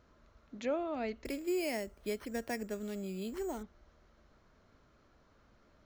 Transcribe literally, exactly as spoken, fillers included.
джой привет я тебя так давно не видела